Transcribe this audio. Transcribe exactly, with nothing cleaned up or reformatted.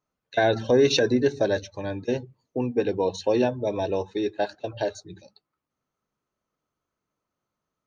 دردهای شدید فلج کننده خون به لباسهایم و ملافه تختم پس میداد.